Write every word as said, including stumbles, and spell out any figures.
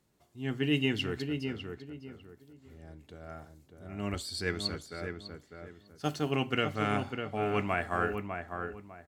You know, video games are expensive. Video games are expensive. And, uh, and no one has to save us that. It's left a little bit of a hole in my heart. In my heart.